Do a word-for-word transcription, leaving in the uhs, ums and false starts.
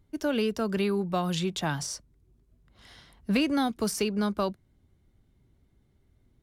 to leto gre v božji čas. Vedno posebno pa